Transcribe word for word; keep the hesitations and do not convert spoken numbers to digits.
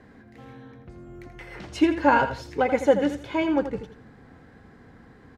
Two cups. Like I said, this came with the